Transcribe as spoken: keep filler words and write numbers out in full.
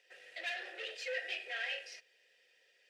and I will meet you at midnight.